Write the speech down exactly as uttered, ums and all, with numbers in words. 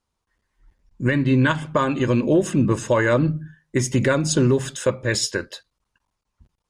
Wenn die Nachbarn ihren Ofen befeuern, ist die ganze Luft verpestet.